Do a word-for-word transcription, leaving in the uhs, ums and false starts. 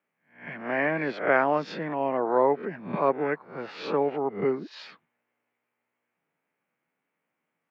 A man is balancing on a rope in public with silver boots.